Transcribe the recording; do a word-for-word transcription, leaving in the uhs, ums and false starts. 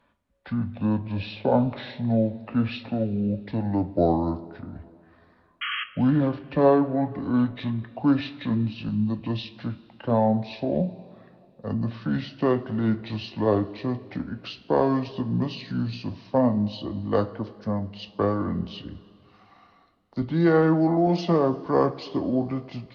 due to the dysfunctional Kestrel Water Laboratory. We have tabled urgent questions in the District Council and the Free State Legislature to expose the misuse of funds and lack of transparency. The D A will also approach the Auditor